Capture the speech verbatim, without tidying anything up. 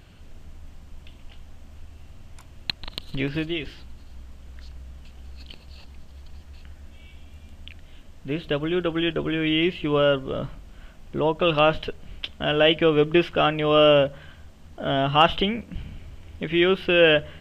You see this? This w w w is your uh, local host, uh, like your web disk on your uh, hosting. If you use uh,